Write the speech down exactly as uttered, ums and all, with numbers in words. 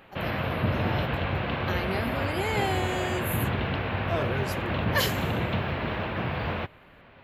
I know who it is. Oh, it is me.